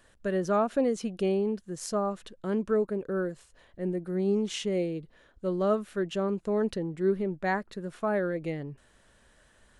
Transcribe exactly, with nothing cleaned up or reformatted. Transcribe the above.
But as often as he gained the soft, unbroken earth and the green shade, the love for John Thornton drew him back to the fire again.